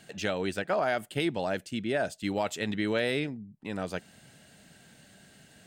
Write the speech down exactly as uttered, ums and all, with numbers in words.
Joe. He's like, oh, I have cable. I have T B S. Do you watch N W A? You know, I was like,